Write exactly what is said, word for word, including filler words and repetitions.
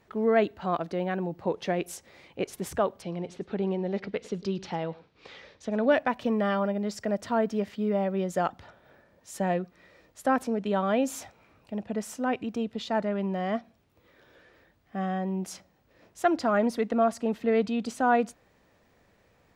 great part of doing animal portraits. It's the sculpting and it's the putting in the little bits of detail. So I'm going to work back in now, and I'm just going to tidy a few areas up. So starting with the eyes, I'm going to put a slightly deeper shadow in there. And sometimes with the masking fluid you decide